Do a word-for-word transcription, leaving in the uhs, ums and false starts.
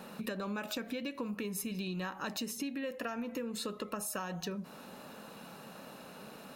da un marciapiede con pensilina accessibile tramite un sottopassaggio.